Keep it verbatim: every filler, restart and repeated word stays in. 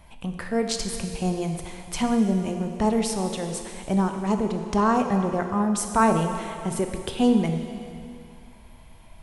encouraged his companions, telling them they were better soldiers and ought rather to die under their arms fighting as it became them.